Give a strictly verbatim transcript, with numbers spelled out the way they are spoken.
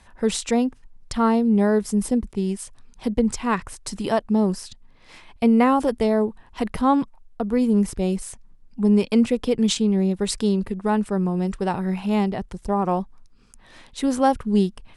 Her strength, time, nerves, and sympathies had been taxed to the utmost, and now that there had come a breathing space, when the intricate machinery of her scheme could run for a moment without her hand at the throttle, she was left weak